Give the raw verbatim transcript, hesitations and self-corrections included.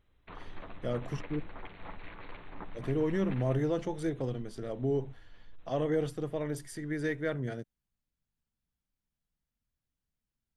Ya kuşu Atari oynuyorum. Mario'dan çok zevk alırım mesela. Bu araba yarışları falan eskisi gibi zevk vermiyor. Yani